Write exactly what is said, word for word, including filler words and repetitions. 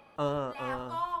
เออ แล้วก็